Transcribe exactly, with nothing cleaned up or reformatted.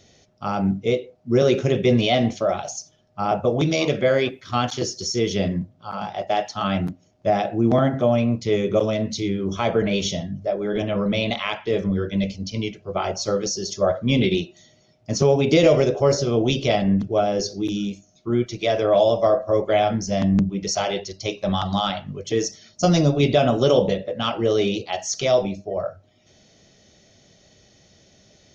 um, it really could have been the end for us. Uh, but we made a very conscious decision uh, at that time that we weren't going to go into hibernation, that we were going to remain active and we were going to continue to provide services to our community. And so what we did over the course of a weekend was we threw together all of our programs and we decided to take them online, which is something that we had done a little bit, but not really at scale before.